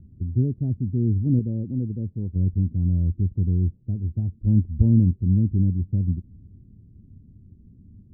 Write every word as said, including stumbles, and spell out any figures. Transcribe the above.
Great classic days, one of the one of the best over, I think, on uh, Disco Days. That was Daft Punk, Burning from nineteen ninety-seven.